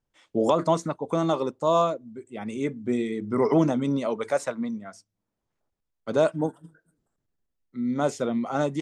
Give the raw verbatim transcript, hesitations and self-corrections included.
وغلطه مثلا اكون انا غلطتها ب... يعني ايه ب... برعونه مني او بكسل مني مثلا. فده م... مثلا انا دي